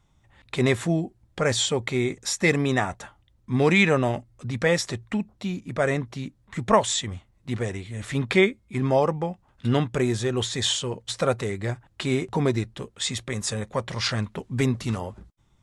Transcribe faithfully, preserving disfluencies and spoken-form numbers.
che ne fu pressoché sterminata. Morirono di peste tutti i parenti più prossimi di Pericle, finché il morbo non prese lo stesso stratega che, come detto, si spense nel quattrocentoventinove.